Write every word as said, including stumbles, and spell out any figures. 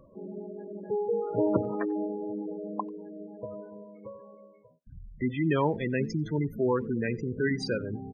Did you know in nineteen twenty-four through nineteen thirty-seven,